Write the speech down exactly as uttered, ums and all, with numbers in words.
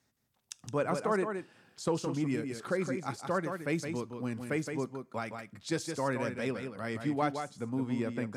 But, but I started, I started social, social media. media. It's crazy. It's crazy. I, started I started Facebook, Facebook when Facebook, Facebook like, like just started, started at Baylor, right? right? If you, if you watch the movie, the movie I think